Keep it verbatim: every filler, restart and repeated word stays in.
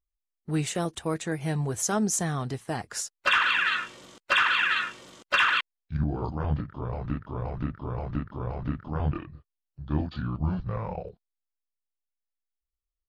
We shall torture him with some sound effects. You are grounded, grounded, grounded, grounded, grounded, grounded. Go to your room now.